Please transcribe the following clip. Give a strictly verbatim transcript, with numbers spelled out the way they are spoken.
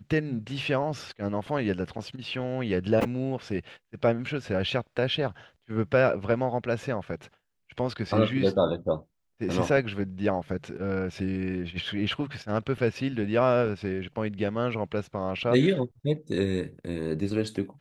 telle différence qu'un enfant, il y a de la transmission, il y a de l'amour, c'est c'est pas la même chose, c'est la chair de ta chair. Tu veux pas vraiment remplacer en fait. Je pense que Ah c'est non, je suis juste, d'accord avec toi. c'est Non, c'est non. ça que je veux te dire en fait. Euh, c'est, je, et je trouve que c'est un peu facile de dire, ah, c'est, j'ai pas envie de gamin, je remplace par un chat. D'ailleurs, en fait, euh, euh, désolé, je te coupe.